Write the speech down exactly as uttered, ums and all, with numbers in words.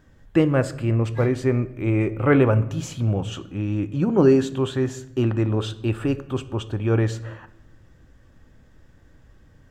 temas que nos parecen eh, relevantísimos, eh, y uno de estos es el de los efectos posteriores